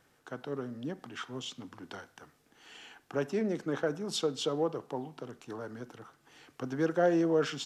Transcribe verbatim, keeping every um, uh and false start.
которые мне пришлось наблюдать там. Противник находился от завода в полутора километрах. Подвергая его ожесточению,